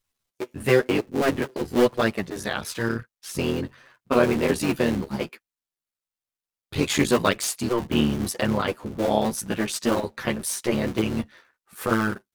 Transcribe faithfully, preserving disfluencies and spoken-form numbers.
there it would look like a disaster scene. But I mean, there's even like pictures of like steel beams and like walls that are still kind of standing for